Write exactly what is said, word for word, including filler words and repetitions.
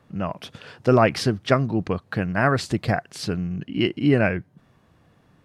not. The likes of Jungle Book and Aristocats and, you, you know,